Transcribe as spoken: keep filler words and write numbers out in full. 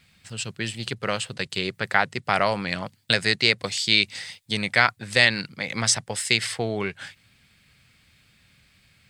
ο οποίος βγήκε πρόσφατα και είπε κάτι παρόμοιο, δηλαδή ότι η εποχή γενικά δεν μας αποθεί full